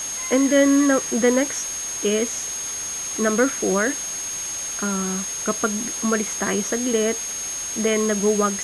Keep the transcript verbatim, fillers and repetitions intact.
And then, the next is, number four, uh, kapag umalis tayo saglit, then nagwawag